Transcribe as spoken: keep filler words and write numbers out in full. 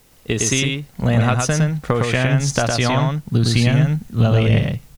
Ici, Lane Hudson, prochaine station, Lucien Lelier.